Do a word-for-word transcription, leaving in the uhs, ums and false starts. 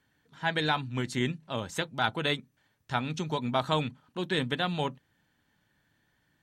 hai mươi lăm mười chín ở séc ba quyết định, thắng Trung Quốc ba không, đội tuyển Việt Nam một.